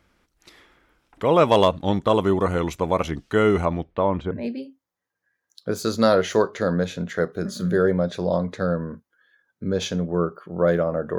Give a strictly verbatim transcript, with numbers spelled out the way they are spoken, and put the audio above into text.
Kalevala on talviurheilusta varsin köyhä, mutta on se... Maybe. This is not a short-term mission trip. It's mm-hmm. very much a long-term mission work right on our